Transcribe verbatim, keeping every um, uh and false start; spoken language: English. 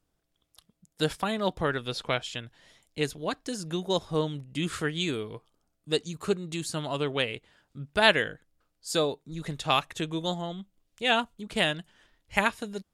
The final part of this question is, what does Google Home do for you that you couldn't do some other way better? So you can talk to Google Home. Yeah, you can. Half of the